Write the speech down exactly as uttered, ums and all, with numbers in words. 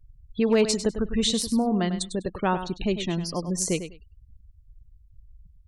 He waited the propitious moment with the crafty patience of the sick.